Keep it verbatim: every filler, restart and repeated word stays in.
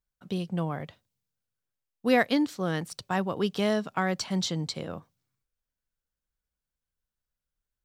be ignored. We are influenced by what we give our attention to.